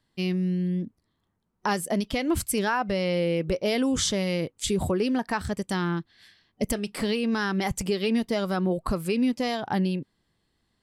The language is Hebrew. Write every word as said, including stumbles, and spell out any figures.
אז אני כן מפצירה באלו ש, שיכולים לקחת את, ה, את המקרים המאתגרים יותר והמורכבים יותר, אני